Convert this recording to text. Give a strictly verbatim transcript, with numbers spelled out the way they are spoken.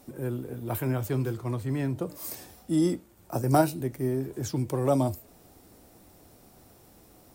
el, la generación del conocimiento, y además de que es un programa